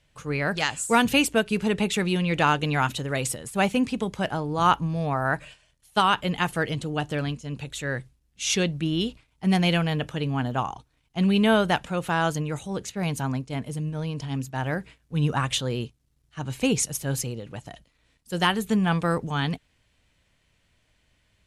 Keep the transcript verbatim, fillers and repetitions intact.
career. Yes. Where on Facebook, you put a picture of you and your dog and you're off to the races. So I think people put a lot more thought and effort into what their LinkedIn picture should be, and then they don't end up putting one at all. And we know that profiles and your whole experience on LinkedIn is a million times better when you actually have a face associated with it. So that is the number one.